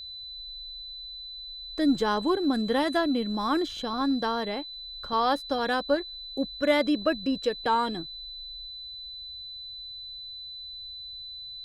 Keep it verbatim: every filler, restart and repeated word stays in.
तंजावुर मंदरै दा निर्माण शानदार ऐ, खास तौरा पर उप्परै दी बड्डी चट्टान।